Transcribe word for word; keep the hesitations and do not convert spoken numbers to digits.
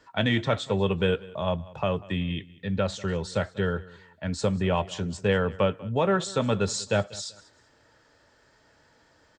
I know you touched a little bit about the industrial sector and some of the options there, but what are some of the steps